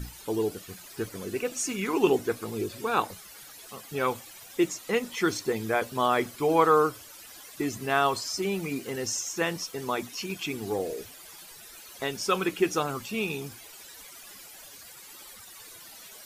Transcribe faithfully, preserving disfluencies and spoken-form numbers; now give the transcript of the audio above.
a little bit differently. They get to see you a little differently as well. Uh, you know, it's interesting that my daughter is now seeing me in a sense in my teaching role. And some of the kids on her team